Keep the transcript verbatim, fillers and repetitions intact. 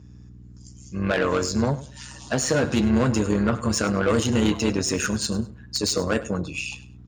Malheureusement, assez rapidement des rumeurs concernant l'originalité de ces chansons se sont répandues.